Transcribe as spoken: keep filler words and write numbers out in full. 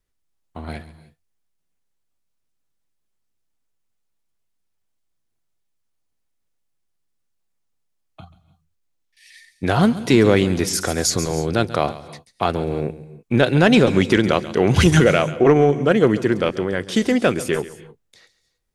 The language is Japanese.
はい。なんて言えばいいんですかね、その、なんか、あの、な、何が向いてるんだって思いながら、俺も何が向いてるんだって思いながら聞いてみたんですよ。